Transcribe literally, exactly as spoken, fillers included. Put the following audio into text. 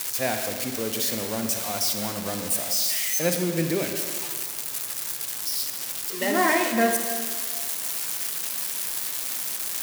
attack, like people are just going to run to us and want to run with us. And that's what we've been doing. That's right. That's